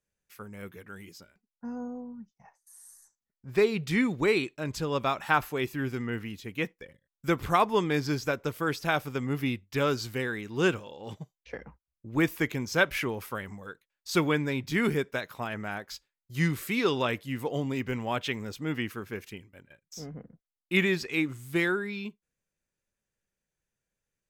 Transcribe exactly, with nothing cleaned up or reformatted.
for no good reason. Oh, yes. They do wait until about halfway through the movie to get there. The problem is, is that the first half of the movie does very little. True. With the conceptual framework. So when they do hit that climax, you feel like you've only been watching this movie for fifteen minutes. Mm-hmm. It is a very